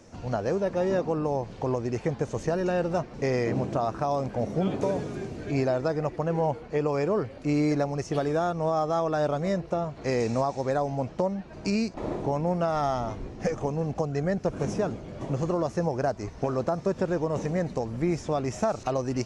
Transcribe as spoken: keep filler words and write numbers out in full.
Una deuda que había con los, con los dirigentes sociales, la verdad. Eh, hemos trabajado en conjunto y la verdad que nos ponemos el overall y la municipalidad nos ha dado las herramientas, eh, nos ha cooperado un montón y con, una, con un condimento especial. Nosotros lo hacemos gratis, por lo tanto este reconocimiento, visualizar a los dirigentes